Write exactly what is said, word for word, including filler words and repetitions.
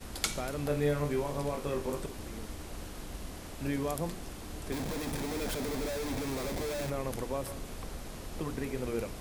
താരം തന്നെയാണ് വിവാഹ വാർത്തകൾ പുറത്തു. വിവാഹം തിരുപ്പതി തിരുമല ക്ഷേത്രത്തിലായിരിക്കും നടക്കുക എന്നാണ് പ്രഭാസ് വിട്ടിരിക്കുന്ന വിവരം.